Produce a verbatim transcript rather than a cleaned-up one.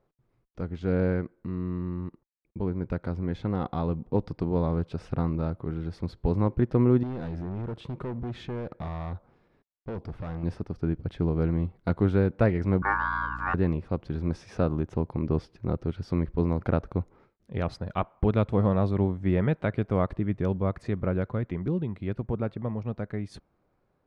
Takže mm, boli sme taká zmiešaná, ale o toto bola väčšia sranda, akože, že som spoznal pri tom ľudí aj z iných ročníkov bližšie a bolo to fajn, mne sa to vtedy páčilo veľmi. Akože tak, jak sme boli zradení chlapci, že sme si sadli celkom dosť na to, že som ich poznal krátko. Jasné. A podľa tvojho názoru vieme takéto aktivity alebo akcie brať ako aj team building? Je to podľa teba možno taký